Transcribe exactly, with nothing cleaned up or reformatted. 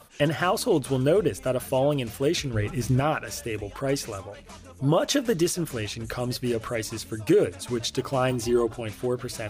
And households will notice that a falling inflation rate is not a stable price level. Much of the disinflation comes via prices for goods, which declined zero point four percent